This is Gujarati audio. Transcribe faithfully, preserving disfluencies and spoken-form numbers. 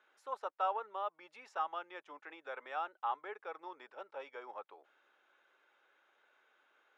ઓગણીસો સત્તાવનમાં બીજી સામાન્ય ચૂંટણી દરમિયાન આંબેડકરનું નિધન થઈ ગયું હતું.